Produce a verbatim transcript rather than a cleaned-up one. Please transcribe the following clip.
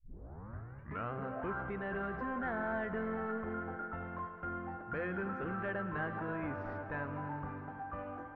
నా పుట్టిన రోజు నాడు బెలూన్స్ ఉండడం నాకు ఇష్టం.